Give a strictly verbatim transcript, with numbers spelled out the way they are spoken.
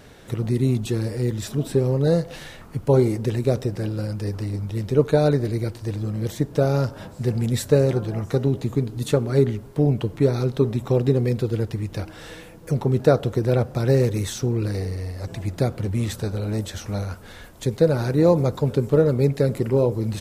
che lo dirige è l'istruzione, e poi delegati del, de, de, degli enti locali, delegati delle due università, del Ministero, dell'Orcaduti, quindi diciamo è il punto più alto di coordinamento delle attività. È un comitato che darà pareri sulle attività previste dalla legge sulla centenario, ma contemporaneamente anche il luogo